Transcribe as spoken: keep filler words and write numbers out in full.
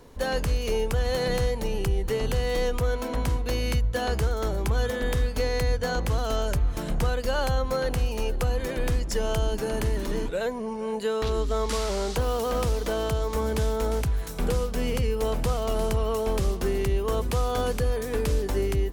रंजो गमा दौड़दा मना तो भी वफा हो बेवफा दर्द